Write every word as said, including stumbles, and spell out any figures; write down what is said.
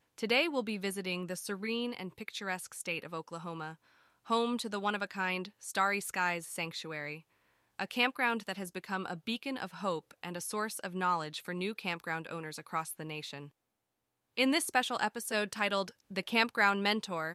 Today we'll be visiting the serene and picturesque state of Oklahoma, home to the one-of-a-kind Starry Skies Sanctuary, a campground that has become a beacon of hope and a source of knowledge for new campground owners across the nation. In this special episode titled The Campground Mentor,